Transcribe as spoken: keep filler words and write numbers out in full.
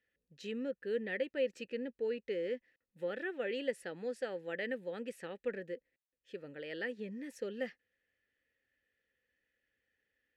ஜிம்முக்கு நடைப்பயிற்சிக்குன்னு போயிட்டு வர்ற வழியில சமோசா, வடைன்னு வாங்கி சாப்பிடுறது. இவங்களையெல்லாம் என்ன சொல்ல?